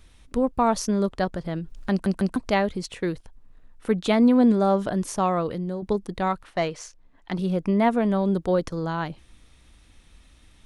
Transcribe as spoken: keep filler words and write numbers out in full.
Poor parson looked up at him, and could not doubt his truth, for genuine love and sorrow ennobled the dark face, and he had never known the boy to lie.